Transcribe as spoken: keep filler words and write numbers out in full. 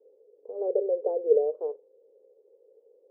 ทางเราดำเนินการอยู่แล้วค่ะ